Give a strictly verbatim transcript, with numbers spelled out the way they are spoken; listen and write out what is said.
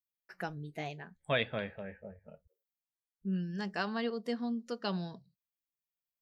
区間みたいな。はいはいはいはいはい。うん、なんかあんまりお手本とかも